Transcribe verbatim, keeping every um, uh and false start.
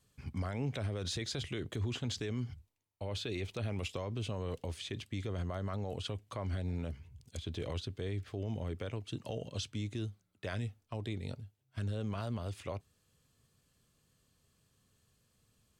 mange, der har været seksdagsløb, kan huske hans stemme. Også efter han var stoppet som officiel speaker, hvad han var i mange år, så kom han, altså det er også tilbage i Forum og i Ballerup-tiden, over og speakede Derny-afdelingerne. Han havde meget, meget flot